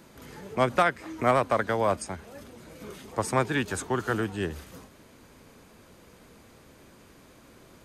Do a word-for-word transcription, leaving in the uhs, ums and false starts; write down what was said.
Но так надо торговаться. Посмотрите, сколько людей.